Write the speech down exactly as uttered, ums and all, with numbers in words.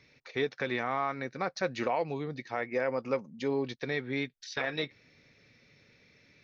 खेत खलिहान इतना अच्छा जुड़ाव मूवी में दिखाया गया है, मतलब जो जितने भी सैनिक